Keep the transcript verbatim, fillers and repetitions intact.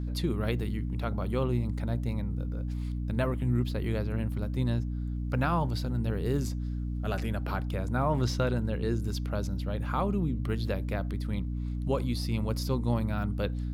too, right? That you, you talk about Yoli and connecting and the, the, the networking groups that you guys are in for Latinas. But now all of a sudden there is a Latina podcast. Now all of a sudden there is this presence, right? How do we bridge that gap between what you see and what's still going on, but